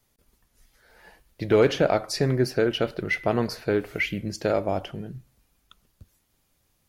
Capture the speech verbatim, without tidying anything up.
Die deutsche Aktiengesellschaft im Spannungsfeld verschiedenster Erwartungen.